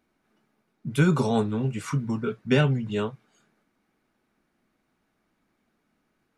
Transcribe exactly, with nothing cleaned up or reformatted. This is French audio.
Deux grands noms du football bermudien.